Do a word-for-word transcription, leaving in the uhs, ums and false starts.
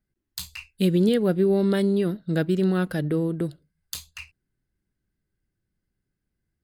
Ebinyeebwa biwooma nnyo nga birimu akadoodo.